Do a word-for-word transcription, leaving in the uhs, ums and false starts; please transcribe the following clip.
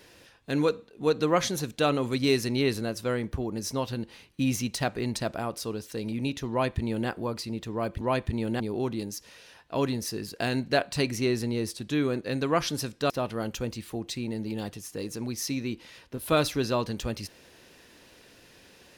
And what, what the Russians have done over years and years, and that's very important, it's not an easy tap in, tap out sort of thing. You need to ripen your networks, you need to ripen, ripen your, your audience, audiences, and that takes years and years to do. And, and the Russians have done start around twenty fourteen in the United States, and we see the, the first result in twenty